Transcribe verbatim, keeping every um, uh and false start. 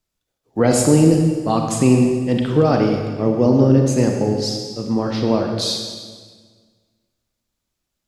Wrestling, boxing, and karate are well-known examples of martial arts.